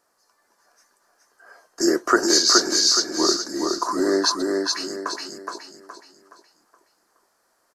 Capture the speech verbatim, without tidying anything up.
The apprentices were the creation people.